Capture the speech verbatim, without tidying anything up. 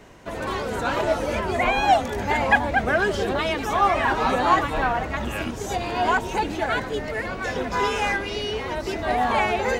Where is she? I am sorry. Oh my God, I got to see last picture. Happy birthday, Jerry. Happy birthday.